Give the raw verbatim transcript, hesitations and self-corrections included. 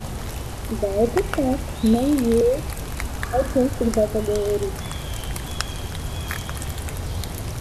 Да, это так, но есть очень всегда поговорить.